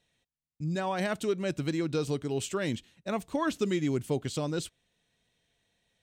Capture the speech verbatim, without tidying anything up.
Now, I have to admit, the video does look a little strange, and of course the media would focus on this.